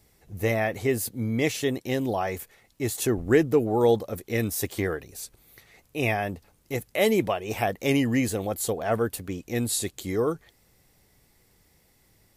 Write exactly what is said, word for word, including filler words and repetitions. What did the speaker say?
that his mission in life is to rid the world of insecurities. And if anybody had any reason whatsoever to be insecure,